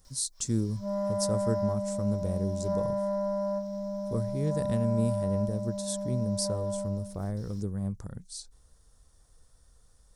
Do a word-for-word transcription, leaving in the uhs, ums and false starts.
This too had suffered much from the batteries above, for here the enemy had endeavored to screen themselves from the fire of the ramparts.